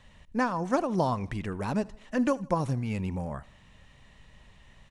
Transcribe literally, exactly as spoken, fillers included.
Now run along, Peter Rabbit, and don't bother me any more.